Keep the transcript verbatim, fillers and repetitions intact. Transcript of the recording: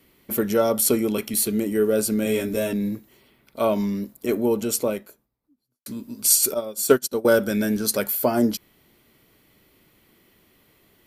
for jobs. So you like you submit your resume, and then um, it will just like uh, search the web and then just like find